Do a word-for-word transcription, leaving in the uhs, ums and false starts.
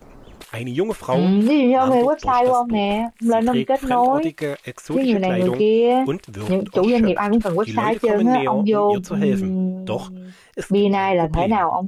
Eine junge Frau nahm website luôn nè, lên nâng kết nối với người này người kia. Chủ doanh nghiệp ai cũng cần website trơn á, ông vô bê en i là thể nào ông